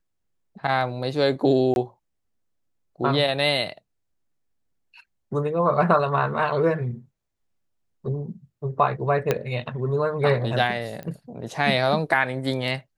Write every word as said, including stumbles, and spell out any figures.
ถ้ามึงไม่ช่วยกูกูแย่เอาแน่มึงนึกว่าแบบว่าทรมานมากเพื่อนมึงมึงปล่อยกูไปเถอะอย่างเงี้ยมึงนึกว่ามึงจะอย่างนั้น อ่ะไม่ใช่ไม่ใช่เขาต้องการจริงๆไง